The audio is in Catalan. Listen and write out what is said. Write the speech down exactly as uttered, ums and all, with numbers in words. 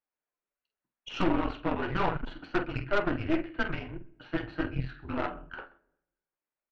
Sobre els pavellons s'aplicava directament sense disc blanc.